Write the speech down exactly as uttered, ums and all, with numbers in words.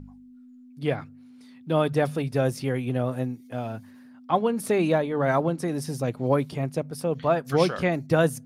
Yeah. No, it definitely does here, you know, and uh I wouldn't say, yeah, you're right. I wouldn't say this is like Roy Kent's episode, but For Roy sure. Kent does